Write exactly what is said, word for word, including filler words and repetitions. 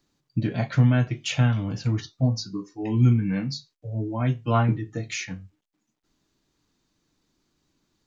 The achromatic channel is responsible for luminance or white blind detection.